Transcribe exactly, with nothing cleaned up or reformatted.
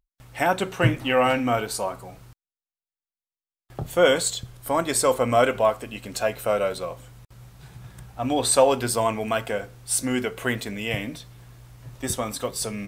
How to print your own motorcycle. First, find yourself a motorbike that you can take photos of. A more solid design will make a smoother print in the end. This one's got some